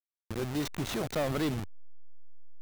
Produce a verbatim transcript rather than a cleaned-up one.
Votre discussion sans rime.